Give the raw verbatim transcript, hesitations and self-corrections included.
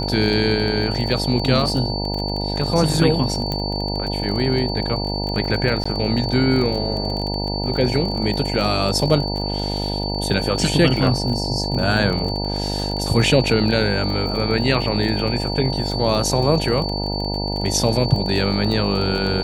euh, reverse mocha. quatre-vingt-dix euros. Ah, tu fais oui, oui, d'accord. Avec la paire, elle serait en mille deux en occasion, mais toi tu l'as à cent balles. C'est l'affaire du siècle là. Ça, c'est... Ouais, bon. C'est trop chiant, tu vois. Même là, à ma, à ma manière, j'en ai, j'en ai certaines qui seront à cent vingt, tu vois. Mais cent vingt pour des à ma manière euh,